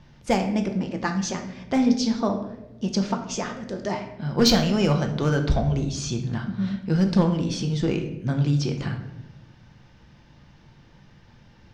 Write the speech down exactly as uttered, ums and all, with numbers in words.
在那个每个当下，但是之后也就放下了，对不对？嗯，我想因为有很多的同理心啦，嗯、有很多同理心，所以能理解他。